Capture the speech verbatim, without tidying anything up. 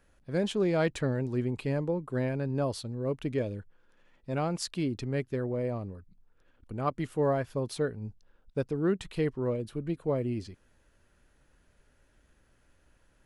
Eventually I turned, leaving Campbell, Gran, and Nelson roped together and on ski to make their way onward, but not before I felt certain that the route to Cape Royds would be quite easy.